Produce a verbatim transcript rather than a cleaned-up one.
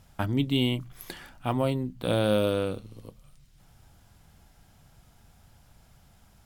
فهمیدیم؟ اما این